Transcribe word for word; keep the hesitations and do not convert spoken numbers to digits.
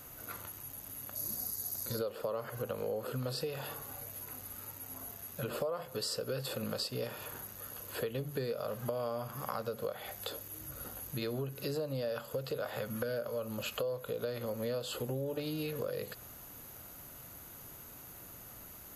إذا الفرح بنمو في المسيح. الفرح بالثبات في المسيح فيليبي أربعة عدد واحد بيقول: إذن يا إخوتي الأحباء والمشتاق إليهم يا سروري وإكتاب